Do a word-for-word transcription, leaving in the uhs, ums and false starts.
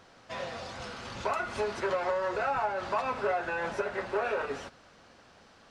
Buxton's going to hold on. Baumgartner in second place.